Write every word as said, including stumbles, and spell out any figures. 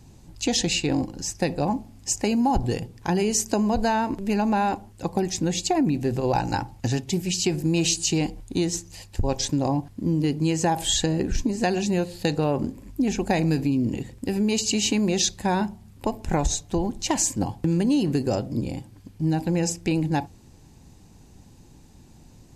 Cieszę się z tego, z tej mody, ale jest to moda wieloma okolicznościami wywołana. Rzeczywiście w mieście jest tłoczno, nie zawsze, już niezależnie od tego, nie szukajmy winnych. W mieście się mieszka po prostu ciasno, mniej wygodnie, natomiast piękna